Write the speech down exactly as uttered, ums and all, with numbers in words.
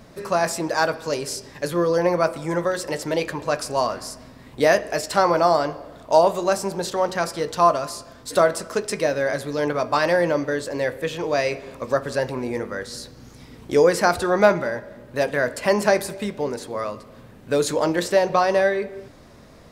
The class seemed out of place as we were learning about the universe and its many complex laws. Yet, as time went on, all of the lessons Mister Wantowski had taught us started to click together as we learned about binary numbers and their efficient way of representing the universe. You always have to remember that there are ten types of people in this world: those who understand binary,